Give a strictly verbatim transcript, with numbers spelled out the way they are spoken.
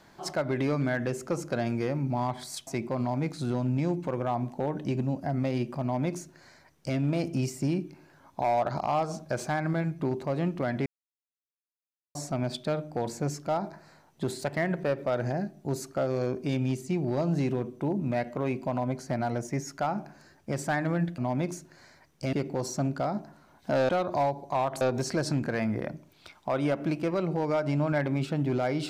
आज का वीडियो में डिस्कस करेंगे मास्टर्स इकोनॉमिक्स जो new program code IGNOU MA economics MA EC और आज असाइनमेंट दो हज़ार बीस सेमेस्टर कोर्सेज का जो सेकेंड पेपर है उसका एम ई सी one zero two macro economics analysis का असाइनमेंट इकोनॉमिक्स के क्वेश्चन का चैप्टर ऑफ आर्ट्स विश्लेषण करेंगे और ये एप्लीकेबल होगा जिन्होंने एडमिशन जुलाई